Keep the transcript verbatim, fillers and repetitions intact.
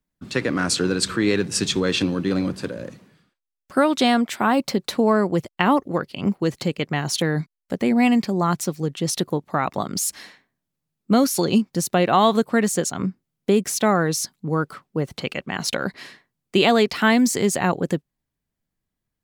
Ticketmaster that has created the situation we're dealing with today. Pearl Jam tried to tour without working with Ticketmaster, but they ran into lots of logistical problems. Mostly, despite all of the criticism, big stars work with Ticketmaster. The L A Times is out with a